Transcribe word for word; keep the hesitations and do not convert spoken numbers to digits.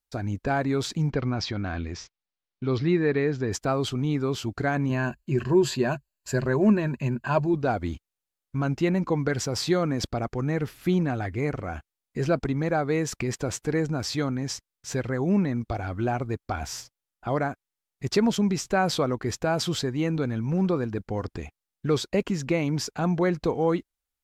sanitarios internacionales. Los líderes de Estados Unidos, Ucrania y Rusia se reúnen en Abu Dhabi. Mantienen conversaciones para poner fin a la guerra. Es la primera vez que estas tres naciones se reúnen para hablar de paz. Ahora, echemos un vistazo a lo que está sucediendo en el mundo del deporte. Los X Games han vuelto hoy